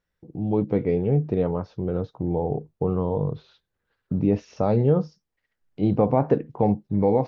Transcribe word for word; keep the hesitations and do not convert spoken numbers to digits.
muy pequeño y tenía más o menos como unos diez años. Y mi papá, te- com- mi papá